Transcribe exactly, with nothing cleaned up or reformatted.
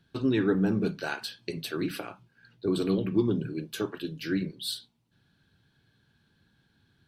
Suddenly remembered that, in Tarifa, there was an old woman who interpreted dreams.